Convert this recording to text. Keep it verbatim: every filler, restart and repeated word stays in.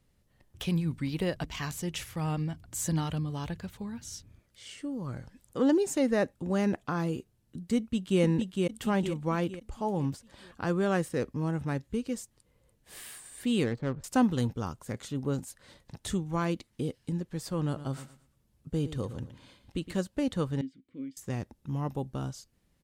Can you read a, a passage from Sonata Melodica for us? Sure. Well, let me say that when I did begin, begin trying begin, to write begin, poems, begin. I realized that one of my biggest fears, or stumbling blocks actually, was to write it in the persona of Beethoven. Because Beethoven is, of course, that marble bust,